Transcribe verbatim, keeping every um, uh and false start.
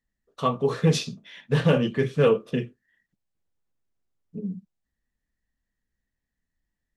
韓国人、奈良に行くんだろうっていう。うん。